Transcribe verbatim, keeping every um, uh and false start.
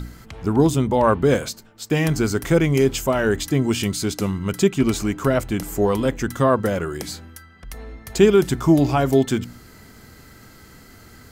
The Rosenbauer Best stands as a cutting-edge fire extinguishing system meticulously crafted for electric car batteries. Tailored to cool high-voltage